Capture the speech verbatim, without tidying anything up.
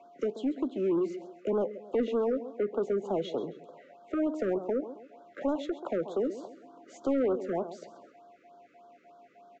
that you could use in a visual representation. For example, clash of cultures, stereotypes,